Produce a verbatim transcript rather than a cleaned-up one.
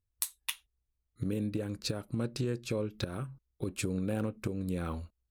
Min dyang cak matye col tar ocung neno tung nyao.